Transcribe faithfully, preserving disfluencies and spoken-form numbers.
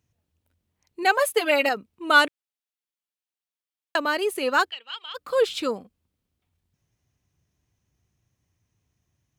નમસ્તે મેડમ, મારું તમારી સેવા કરવામાં ખુશ છું.